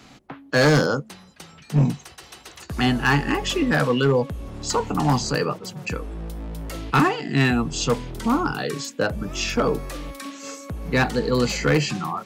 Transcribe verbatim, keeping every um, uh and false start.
up. And I actually have a little something I want to say about this Machoke. I am surprised that Machoke got the illustration art